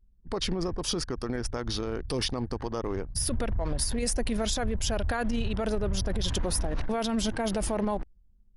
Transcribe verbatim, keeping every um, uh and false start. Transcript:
Płacimy za to wszystko, to nie jest tak, że ktoś nam to podaruje. Super pomysł. Jest taki w Warszawie przy Arkadii i bardzo dobrze, że takie rzeczy powstają. Uważam, że każda forma